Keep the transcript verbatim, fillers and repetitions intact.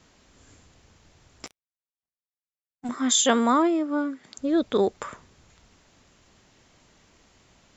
маша маева ютуб